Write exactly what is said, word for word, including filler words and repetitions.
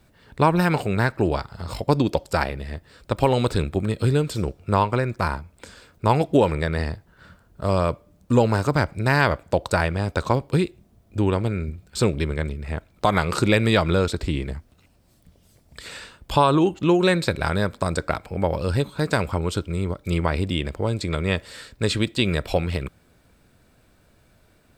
รอบแรกมันคงน่ากลัวเขาก็ดูตกใจนะฮะแต่พอลงมาถึงปุ๊บเนี่ยเอ้ยเริ่มสนุกน้องก็เล่นตามน้องก็กลัวเหมือนกันนะฮะเอ่อลงมาก็แบบหน้าแบบตกใจมากแต่ก็เฮ้ยดูแล้วมันสนุกดีเหมือนกันนี่นะฮะตอนหลังคือเล่นไม่ยอมเลิกสักทีนะพอลูกลูกเล่นเสร็จแล้วเนี่ยตอนจะกลับผมก็บอกว่าเออให้ให้จำความรู้สึกนี้นี้ไว้ให้ดีนะเพราะว่าจริงๆแล้วเนี่ยในชีวิตจริงเนี่ยผมเห็น